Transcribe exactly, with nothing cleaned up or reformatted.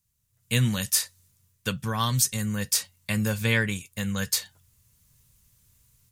Inlet, the Brahms Inlet and the Verdi Inlet.